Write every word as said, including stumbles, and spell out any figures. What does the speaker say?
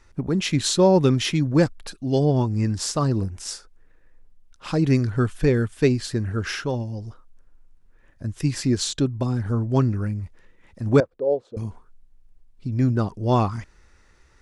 But when she saw them, she wept long in silence, hiding her fair face in her shawl. And Theseus stood by her wondering, and wept also, he knew not why.